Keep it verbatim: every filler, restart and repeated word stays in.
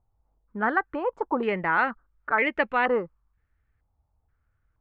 நல்லா தேய்ச்சு குளியேண்டா, கழுத்த பாரு.